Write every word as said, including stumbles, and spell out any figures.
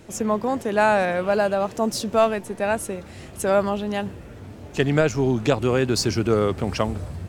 C'est mon compte et là, euh, voilà, d'avoir tant de support, et cetera, c'est, c'est vraiment génial. Quelle image vous garderez de ces Jeux de Pyeongchang ?